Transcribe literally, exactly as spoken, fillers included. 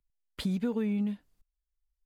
Piberygende.